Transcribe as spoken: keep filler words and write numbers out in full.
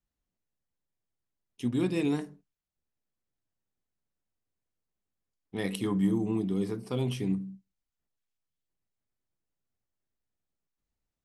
Kill Bill é dele, né? É, Kill Bill um e dois é do Tarantino.